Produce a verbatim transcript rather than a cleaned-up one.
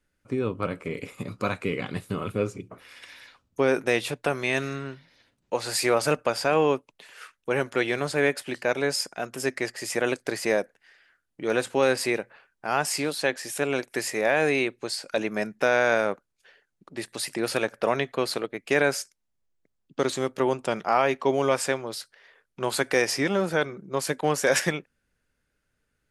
partido para que, para que ganes, ¿no? Algo así. Pues de hecho también, o sea, si vas al pasado, por ejemplo, yo no sabía explicarles antes de que existiera electricidad. Yo les puedo decir, ah, sí, o sea, existe la electricidad y pues alimenta dispositivos electrónicos o lo que quieras. Pero si me preguntan, ay, ¿cómo lo hacemos? No sé qué decirles, o sea, no sé cómo se hacen.